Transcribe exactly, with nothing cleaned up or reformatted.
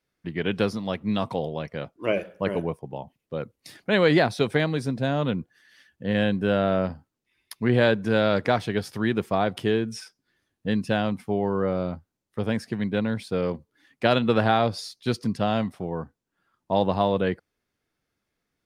pretty good. It doesn't like knuckle like a right, like right. a wiffle ball. But, but anyway, yeah. So family's in town, and and uh, we had uh, gosh, I guess three of the five kids in town for uh, for Thanksgiving dinner. So got into the house just in time for all the holiday